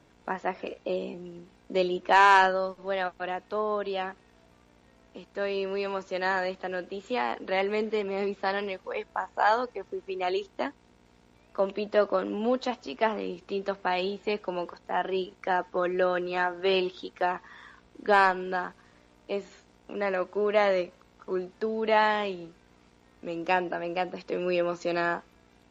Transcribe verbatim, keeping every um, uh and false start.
pasajes eh, delicados, buena oratoria. Estoy muy emocionada de esta noticia. Realmente me avisaron el jueves pasado que fui finalista. Compito con muchas chicas de distintos países como Costa Rica, Polonia, Bélgica, Uganda. Es una locura de cultura y me encanta, me encanta, estoy muy emocionada.